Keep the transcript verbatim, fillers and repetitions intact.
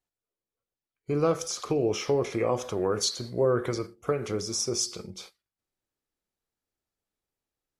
He left school shortly afterwards to work as a printer's assistant.